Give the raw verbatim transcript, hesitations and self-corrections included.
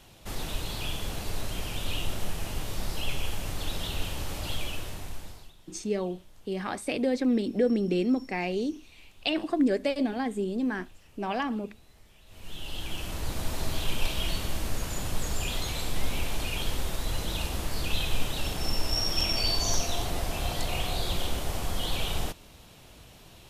Chiều thì họ sẽ đưa cho mình đưa mình đến một cái, em cũng không nhớ tên nó là gì, nhưng mà nó là một